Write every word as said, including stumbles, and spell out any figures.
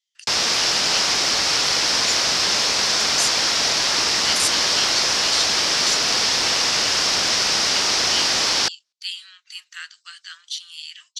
Tenho tentado guardar um dinheiro